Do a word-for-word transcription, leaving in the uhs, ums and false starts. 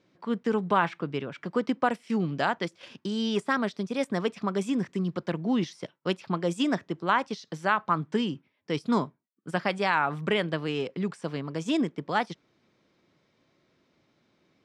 какую ты рубашку берешь, какой ты парфюм, да, то есть, и самое, что интересно, в этих магазинах ты не поторгуешься, в этих магазинах ты платишь за понты, то есть, ну, заходя в брендовые люксовые магазины, ты платишь